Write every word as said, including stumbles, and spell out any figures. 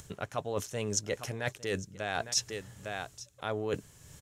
a couple of things get connected that that I would